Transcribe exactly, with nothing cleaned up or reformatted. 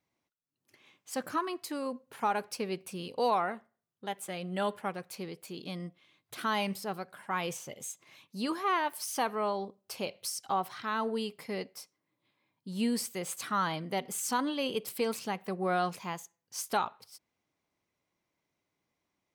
So coming to productivity, or let's say no productivity in times of a crisis, you have several tips of how we could use this time that suddenly it feels like the world has stopped.